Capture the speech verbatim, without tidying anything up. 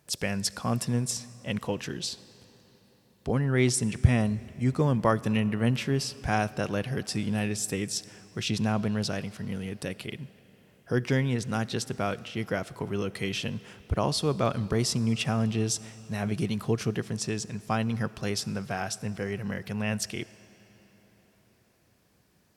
spans continents and cultures. Born and raised in Japan, Yuko embarked on an adventurous path that led her to the United States, where she's now been residing for nearly a decade. Her journey is not just about geographical relocation, but also about embracing new challenges, navigating cultural differences, and finding her place in the vast and varied American landscape.